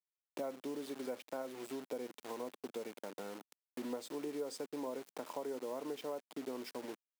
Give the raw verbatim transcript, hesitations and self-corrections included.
در دو روز گذشته از حضور در امتحانات خودداری کرده‌ام. این مسئول ریاست معارف تخار یادآور می شود که دانش آموز